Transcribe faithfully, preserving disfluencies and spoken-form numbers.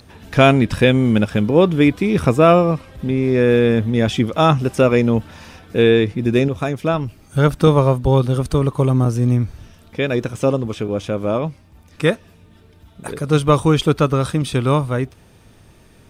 כאן איתכם מנחם ברוד, ואיתי חזר מהשבעה לצערנו ידידנו חיים פלם. ערב טוב הרב ברוד, ערב טוב לכל המאזינים. כן, היית חסר לנו בשבוע שעבר. כן, הקדוש ברוך הוא יש לו את הדרכים שלו, והיית